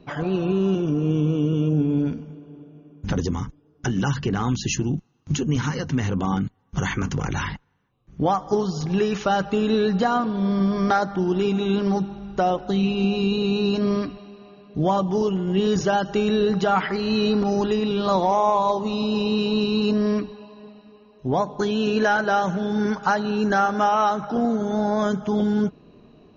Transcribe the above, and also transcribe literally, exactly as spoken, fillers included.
तर्जुमा, अल्लाह के नाम से शुरू जो निहायत मेहरबान रहमत वाला है। वउज़लिफ़तिल जन्नतु लिलमुत्तक़ीन वबुर्रिज़तिल जहीमु लिलगावीन वक़ील लहुम ऐनमा कुन्तुम